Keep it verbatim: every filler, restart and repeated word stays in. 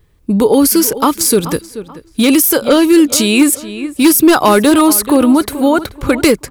بہٕ اوسُس افسردہ ییٚلہ سُہ ٲویُل چیز یُس مےٚ آرڈر اوس کوٚرمت ووت پھُٹتھ۔